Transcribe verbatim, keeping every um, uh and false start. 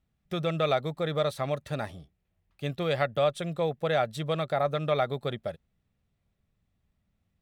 ମୃତ୍ୟୁଦଣ୍ଡ ଲାଗୁ କରିବାର ସାମର୍ଥ୍ୟ ନାହିଁ, କିନ୍ତୁ ଏହା ଡଚ୍‌ଙ୍କ ଉପରେ ଆଜୀବନ କାରାଦଣ୍ଡ ଲାଗୁ କରିପାରେ ।